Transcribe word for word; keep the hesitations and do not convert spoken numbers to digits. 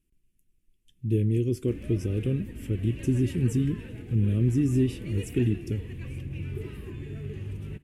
Der Meeresgott Poseidon verliebte sich in sie und nahm sie sich als Geliebte.